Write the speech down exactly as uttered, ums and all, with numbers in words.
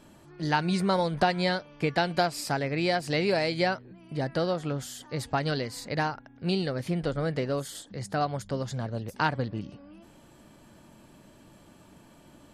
La misma montaña que tantas alegrías le dio a ella y a todos los españoles. Era mil novecientos noventa y dos, estábamos todos en Arbel- Arbelville.